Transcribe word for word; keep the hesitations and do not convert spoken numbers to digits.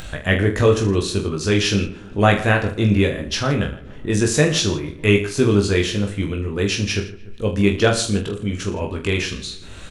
Agricultural civilization, like that of India and China, is essentially a civilization of human relationship, of the adjustment of mutual obligations.